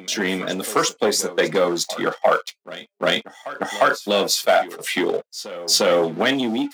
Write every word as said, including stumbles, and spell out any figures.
stream, and the first place that they go is to your heart, right? Right? Your heart loves fat for fuel. So when you eat